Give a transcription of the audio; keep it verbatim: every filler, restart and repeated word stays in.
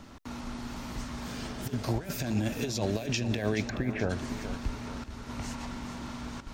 The griffin is a legendary creature.